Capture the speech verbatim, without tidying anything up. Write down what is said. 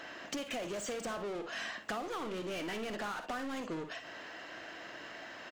တစ်ခတ်ရစဲကြဖို့ခေါင်းဆောင်တွေနဲ့နိုင်ငံတကာအတိုင်းဝိုင်းကို